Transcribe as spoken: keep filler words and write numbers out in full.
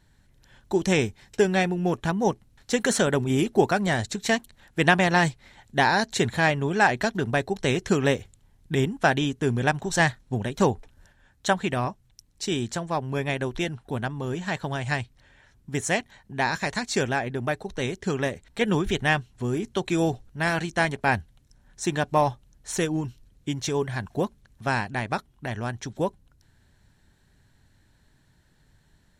Cụ thể, từ ngày mùng một tháng một, trên cơ sở đồng ý của các nhà chức trách, Vietnam Airlines đã triển khai nối lại các đường bay quốc tế thường lệ đến và đi từ mười lăm quốc gia, vùng lãnh thổ. Trong khi đó, chỉ trong vòng mười ngày đầu tiên của năm mới hai không hai hai, Vietjet đã khai thác trở lại đường bay quốc tế thường lệ kết nối Việt Nam với Tokyo, Narita, Nhật Bản, Singapore, Seoul, Incheon, Hàn Quốc và Đài Bắc, Đài Loan, Trung Quốc.